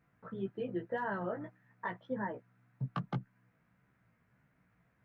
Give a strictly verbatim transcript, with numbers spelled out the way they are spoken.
propriété de Taharon à Pirae.